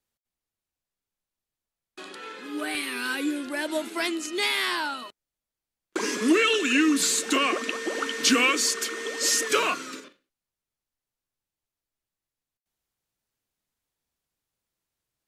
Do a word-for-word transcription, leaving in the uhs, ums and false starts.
Where are your rebel friends now? Will you stop? Just stop!